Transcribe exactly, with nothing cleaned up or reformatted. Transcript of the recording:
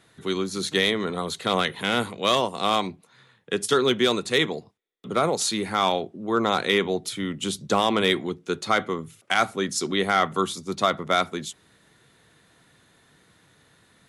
if we lose this game. And I was kind of like, huh, well, um, it'd certainly be on the table. But I don't see how we're not able to just dominate with the type of athletes that we have versus the type of athletes